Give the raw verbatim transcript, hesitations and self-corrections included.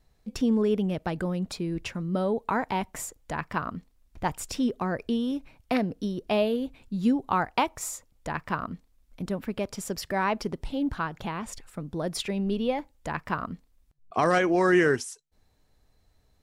Team leading it by going to tremeu r x dot com. That's T R E M E A U R X dot com. And don't forget to subscribe to the Pain Podcast from bloodstream media dot com. All right, Warriors.